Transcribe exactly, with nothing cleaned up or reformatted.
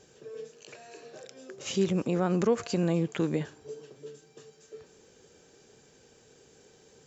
фильм иван бровкин на ютубе